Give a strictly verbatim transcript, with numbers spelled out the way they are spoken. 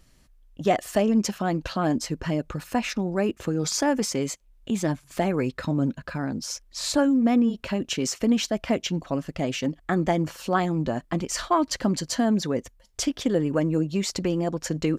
Yet failing to find clients who pay a professional rate for your services is a very common occurrence. So many coaches finish their coaching qualification and then flounder, and it's hard to come to terms with, particularly when you're used to being able to do